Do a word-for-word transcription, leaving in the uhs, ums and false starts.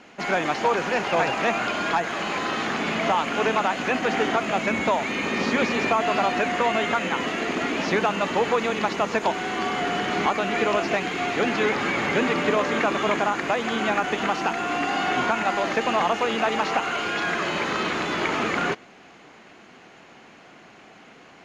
くなりました。そうですね。そうですね。はい。さあここでまだ依然としてイカンが先頭。終始スタートから先頭のイカンが集団の後方におりましたセコ。あとにキロの地点、よんじゅう、よんじゅっキロを過ぎたところからだいにいに上がってきました。イカンガとセコの争いになりました。